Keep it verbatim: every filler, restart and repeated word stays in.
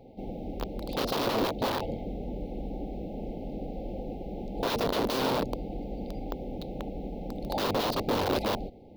เขาจะทำแบบอย่างว่าจะเป็นภาพของดาวสักดวงนะครับ